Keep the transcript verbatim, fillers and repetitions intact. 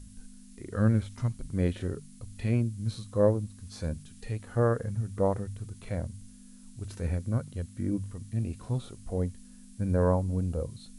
The earnest trumpet major obtained Missus Garland's consent to take her and her daughter to the camp, which they had not yet viewed from any closer point than their own windows.